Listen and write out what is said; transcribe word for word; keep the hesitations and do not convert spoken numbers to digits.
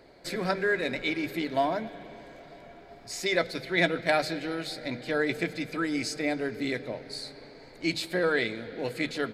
two hundred eighty feet long, seat up to three hundred passengers, and carry fifty-three standard vehicles. Each ferry will feature